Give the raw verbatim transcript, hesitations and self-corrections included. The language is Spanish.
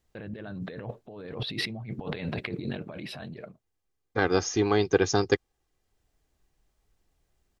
tres delanteros poderosísimos y potentes que tiene el Paris Saint-Germain. La verdad sí, muy interesante.